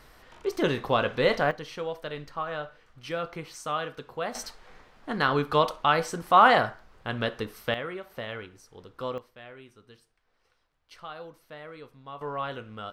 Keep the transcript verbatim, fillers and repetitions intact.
We still did quite a bit. I had to show off that entire jerkish side of the quest. And now we've got ice and fire. And met the Fairy of Fairies, or the God of Fairies, or this child fairy of Mother Island